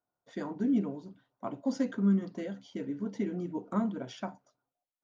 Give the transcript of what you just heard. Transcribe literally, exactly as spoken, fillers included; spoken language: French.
fait en deux mille onze par le conseil communautaire qui avait voté le niveau un de la charte.